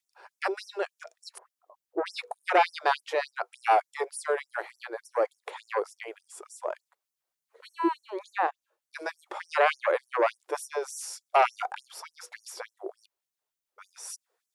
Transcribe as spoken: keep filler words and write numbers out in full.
And then or you could I imagine, uh, inserting your hand into, like, Kylo's anus is like Mm, yeah. and then you pull it out and you're like, "This is, uh, absolutely disgusting." This